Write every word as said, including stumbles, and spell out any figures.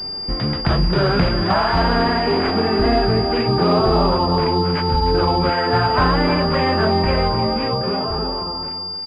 Under the lights where everything goes.